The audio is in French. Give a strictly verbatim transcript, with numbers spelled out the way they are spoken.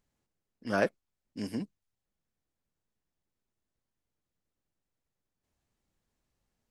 Ouais. Mhm.